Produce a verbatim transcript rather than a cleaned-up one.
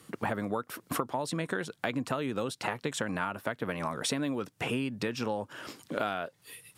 having worked for policymakers, I can tell you those tactics are not effective any longer. Same thing with paid digital uh